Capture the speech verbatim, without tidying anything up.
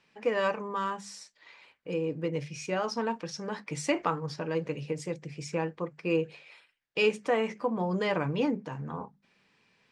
quedar más eh, beneficiados son las personas que sepan usar la inteligencia artificial, porque esta es como una herramienta, ¿no?